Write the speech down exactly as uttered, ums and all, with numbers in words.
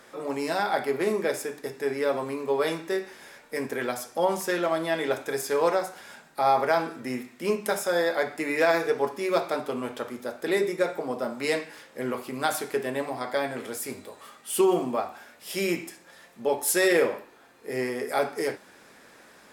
Comunidad a que venga ese, este día domingo veinte, entre las once de la mañana y las trece horas. Habrán distintas actividades deportivas, tanto en nuestra pista atlética como también en los gimnasios que tenemos acá en el recinto. Zumba, hit, boxeo, eh, eh,